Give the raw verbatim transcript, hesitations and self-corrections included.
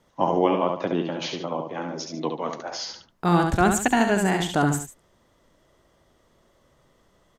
ahol a tevékenység alapján ez indokolt lesz. A transferárazást azt